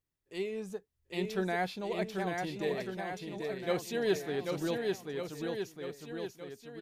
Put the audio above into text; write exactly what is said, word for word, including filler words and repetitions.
is International Accounting Day. No, seriously, it's a real, seriously, it's a real, it's a real, it's a real.